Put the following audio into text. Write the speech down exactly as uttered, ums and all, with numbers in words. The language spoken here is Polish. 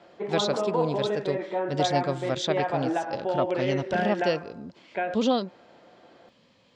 Warszawskiego Uniwersytetu Medycznego w Warszawie. Koniec, kropka. Ja naprawdę porząd...